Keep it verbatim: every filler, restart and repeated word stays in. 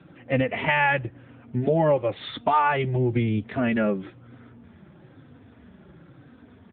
and it had more of a spy movie kind of